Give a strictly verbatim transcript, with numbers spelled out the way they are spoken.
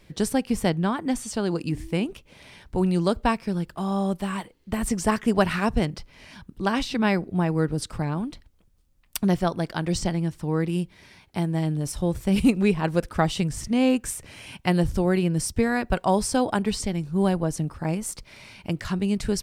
Just like you said, not necessarily what you think, but when you look back, you're like, oh, that that's exactly what happened. Last year, my my word was crowned. And I felt like understanding authority. And then this whole thing we had with crushing snakes and authority in the spirit, but also understanding who I was in Christ and coming into his